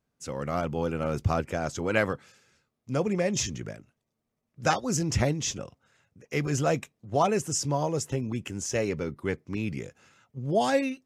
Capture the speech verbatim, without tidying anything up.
or Niall Boylan on his podcast or whatever, nobody mentioned you, Ben. That was intentional. It was like, what is the smallest thing we can say about Grip Media? Why